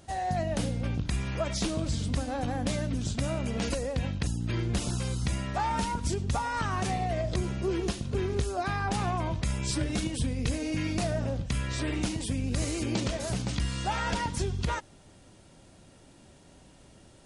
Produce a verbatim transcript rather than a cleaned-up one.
What's yours is mine and there's none of it. Oh, your body, ooh, ooh, ooh, I want strange behavior, strange behavior.